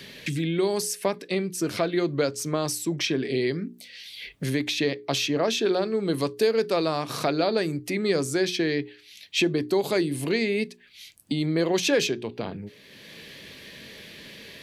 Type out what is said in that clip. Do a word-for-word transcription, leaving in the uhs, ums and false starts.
בשבילו שפת אם צריכה להיות בעצמה סוג של אם, וכשהשירה שלנו מבטרת על החלל האינטימי הזה ש, שבתוך העברית, היא מרוששת אותנו.